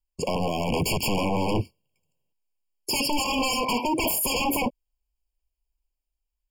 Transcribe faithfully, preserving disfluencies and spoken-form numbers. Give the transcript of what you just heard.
Anyway, touching anyway. Touching anyway, I think that students are